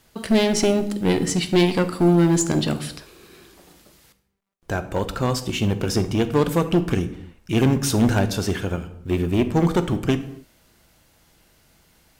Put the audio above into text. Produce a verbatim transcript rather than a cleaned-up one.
angenehm sind, weil es ist mega cool, wenn man es dann schafft. Der Podcast ist Ihnen präsentiert worden von Atupri, Ihrem Gesundheitsversicherer. w w w punkt atupri punkt